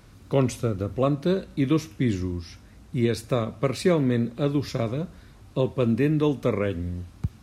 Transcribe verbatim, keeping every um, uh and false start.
Consta de planta i dos pisos i està parcialment adossada al pendent del terreny.